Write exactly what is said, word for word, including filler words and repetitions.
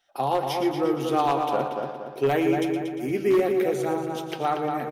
Archie Rosata played Elia Kazan's clarinet.